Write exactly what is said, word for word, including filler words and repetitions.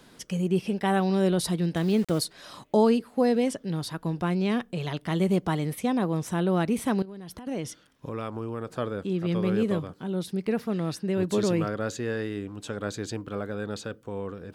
que dirigen cada uno de los ayuntamientos. Hoy, jueves, nos acompaña el alcalde de Palenciana, Gonzalo Ariza. Muy buenas tardes. Hola, muy buenas tardes. Y bienvenido a, a los micrófonos de Hoy por Hoy. Muchísimas gracias y muchas gracias siempre a la cadena SER por